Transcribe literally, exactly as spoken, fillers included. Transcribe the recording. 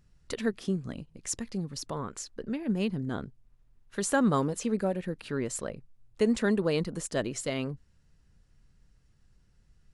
did her keenly, expecting a response, but Mary made him none. For some moments he regarded her curiously, then turned away into the study, saying,